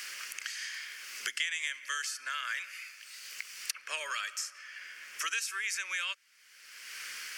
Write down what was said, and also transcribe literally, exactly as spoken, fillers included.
Beginning in verse nine, Paul writes, "For this reason we all..."